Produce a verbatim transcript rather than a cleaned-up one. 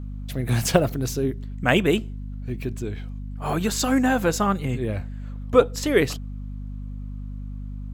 Do you mean going to turn up in a suit? Maybe. He could do. Oh, you're so nervous, aren't you? Yeah. But seriously.